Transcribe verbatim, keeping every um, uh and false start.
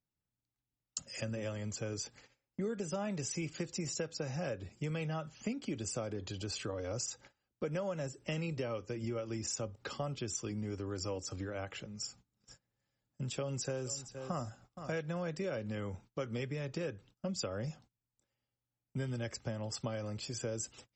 And the alien says, "You are designed to see fifty steps ahead. You may not think you decided to destroy us, but no one has any doubt that you at least subconsciously knew the results of your actions." And Chon says, huh, I had no idea I knew, but maybe I did. I'm sorry. And then the next panel, smiling, she says,